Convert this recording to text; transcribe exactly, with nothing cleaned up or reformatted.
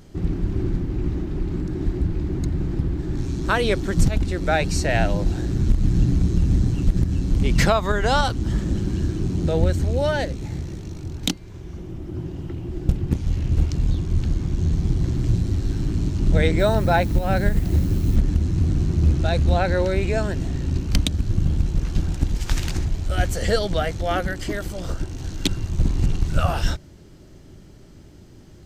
How do you protect your bike saddle? You cover it up, but with what? Where you going, bike blogger? Bike blogger, where you going? Oh, that's a hill, bike blogger, careful. Ugh.